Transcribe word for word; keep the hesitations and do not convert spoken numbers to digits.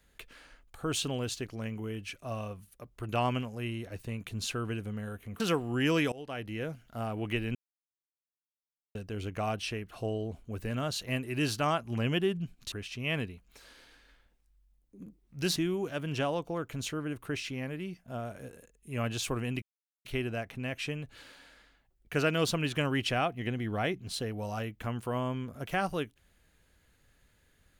personalistic language of a predominantly, I think, conservative American. This is a really old idea. Uh, we'll get into that there's a God-shaped hole within us, and it is not limited to Christianity. This new evangelical or conservative Christianity, uh, you know, I just sort of indicated that connection because I know somebody's going to reach out. You're going to be right and say, well, I come from a Catholic